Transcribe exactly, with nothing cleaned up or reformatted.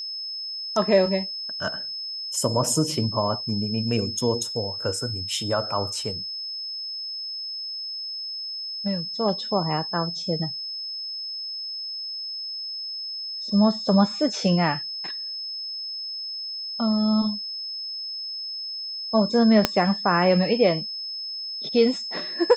OK OK。啊，什么事情哦，你明明没有做错，可是你需要道歉。没有做错还要道歉呢、什么什么事情啊？嗯、哦，真的没有想法，有没有一点 hints？